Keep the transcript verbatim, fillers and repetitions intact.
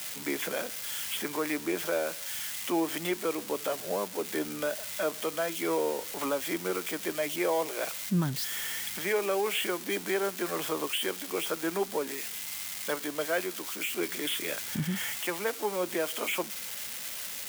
Μπήθρα, στην Κολυμπήθρα του Δνήπερου ποταμού, από, την, από τον Άγιο Βλαδίμηρο και την Αγία Όλγα. Μάλιστα. Δύο λαούς οι οποίοι πήραν την Ορθοδοξία από την Κωνσταντινούπολη, από τη Μεγάλη του Χριστού Εκκλησία. Mm-hmm. Και βλέπουμε ότι αυτός ο